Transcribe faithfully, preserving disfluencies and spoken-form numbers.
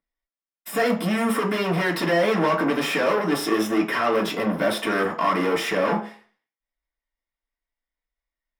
Thank you for being here today and welcome to the show. This is the College Investor Audio Show.